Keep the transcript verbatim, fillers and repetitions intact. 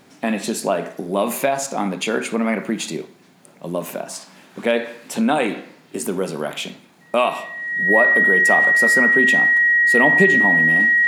and it's just like love fest on the church, what am I going to preach to you? A love fest. Okay? Tonight is the resurrection. Oh, what a great topic. So that's what I'm going to preach on. So don't pigeonhole me, man.